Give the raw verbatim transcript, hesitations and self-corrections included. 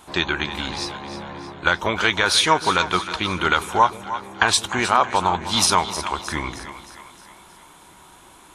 de l'Église. La Congrégation pour la doctrine de la foi instruira pendant dix ans contre Kung.